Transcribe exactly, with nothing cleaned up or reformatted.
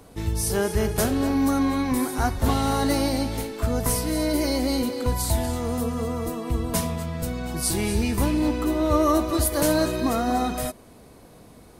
सधैँ तन मन आत्माले खोजेको छु जीवनको पुस्तकमा